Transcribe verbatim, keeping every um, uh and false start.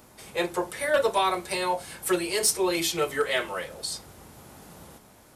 and prepare the bottom panel for the installation of your M rails.